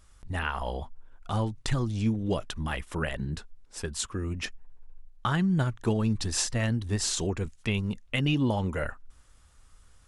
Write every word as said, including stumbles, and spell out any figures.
"Now, I'll tell you what, my friend," said Scrooge. "I'm not going to stand this sort of thing any longer."